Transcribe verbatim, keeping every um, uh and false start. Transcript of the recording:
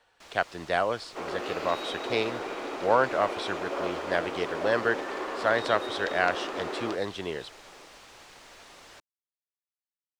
Captain Dallas, Executive Officer Kane, Warrant Officer Ripley, Navigator Lambert, Science Officer Ash, and two engineers.